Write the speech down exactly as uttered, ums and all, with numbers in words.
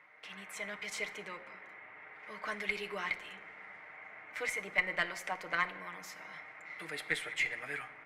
che iniziano a piacerti dopo, o quando li riguardi. Forse dipende dallo stato d'animo, non so. Tu vai spesso al cinema, vero?